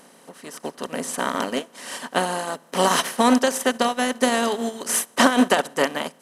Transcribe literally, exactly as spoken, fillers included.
u fiskulturnoj sali, plafon da se dovede u standarde neke.